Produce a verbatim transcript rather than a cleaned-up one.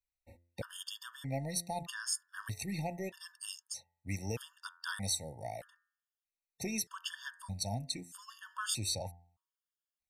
Memories Podcast three hundred eight, Reliving a Dinosaur Ride. Please put your headphones on to fully immerse yourself